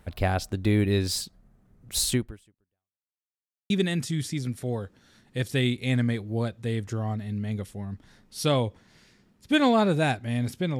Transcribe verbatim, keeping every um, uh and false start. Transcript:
podcast. The dude is super, super. Even into season four, if they animate what they've drawn in manga form. So it's been a lot of that, man. It's been a